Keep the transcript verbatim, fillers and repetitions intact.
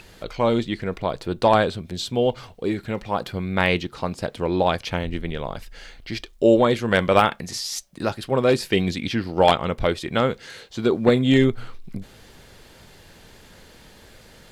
clothes, you can apply it to a diet, something small, or you can apply it to a major concept or a life change within your life. Just always remember that, and it's like it's one of those things that you just write on a post-it note, so that when you